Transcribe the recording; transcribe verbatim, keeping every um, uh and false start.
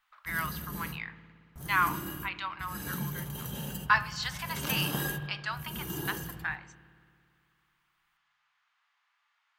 barrels for one year. Now, I don't know if they're older. I was just gonna say, I don't think it specifies.